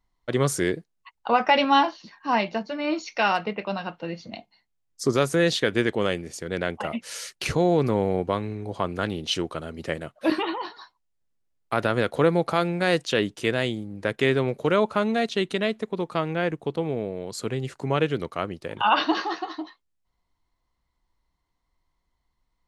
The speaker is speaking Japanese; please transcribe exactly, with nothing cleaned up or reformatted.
あります？わかります。はい。雑念しか出てこなかったですね。そう、雑念しか出てこないんですよね。なんか、はい。今日の晩ご飯何にしようかな、みたいな。あ、ダメだ。これも考えちゃいけないんだけれども、これを考えちゃいけないってことを考えることも、それに含まれるのかみたいな。あ